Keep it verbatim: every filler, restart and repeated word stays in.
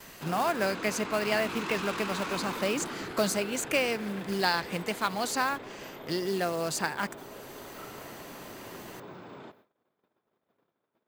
¿no? Lo que se podría decir que es lo que vosotros hacéis, conseguís que la gente famosa, los actores